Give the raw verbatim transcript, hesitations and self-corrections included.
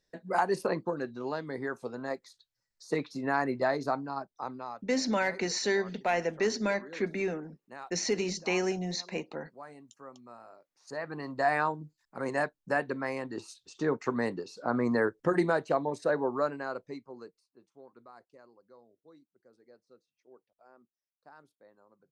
I just think we're in a dilemma here for the next sixty, ninety days. I'm not, I'm not. Bismarck is served by the Bismarck Tribune, the city's daily newspaper. Weighing from uh, seven and down. I mean, that, that demand is still tremendous. I mean, they're pretty much, I'm going to say we're running out of people that, that's wanting to buy cattle to go on wheat because they got such a short time, time span on it. But